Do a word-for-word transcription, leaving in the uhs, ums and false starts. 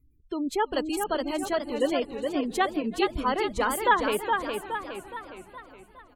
तुमच्या प्रतिस्पर्ध्यांच्या तुलनेत तुमच्या किमती फारच जास्त आहेत.